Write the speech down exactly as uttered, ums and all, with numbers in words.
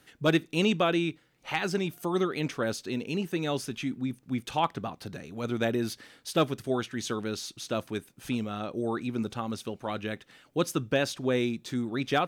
But if anybody has any further interest in anything else that you we've we've talked about today, whether that is stuff with the Forestry Service, stuff with FEMA, or even the Thomasville Project, what's the best way to reach out